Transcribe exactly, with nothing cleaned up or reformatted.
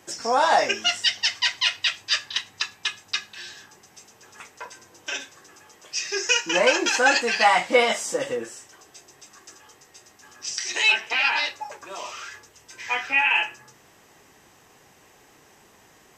Christ. Name something that hisses. A cat. No. A cat.